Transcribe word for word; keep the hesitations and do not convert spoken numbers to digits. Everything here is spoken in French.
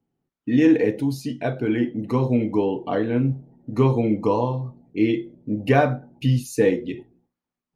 L'île est aussi appelée Ngorongol Island, Ngorongor et Ngabpiseg.